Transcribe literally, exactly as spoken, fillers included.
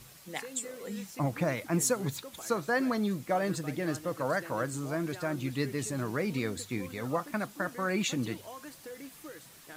naturally. Okay, and so so then when you got into the Guinness Book of Records, as I understand you did this in a radio studio, what kind of preparation did you...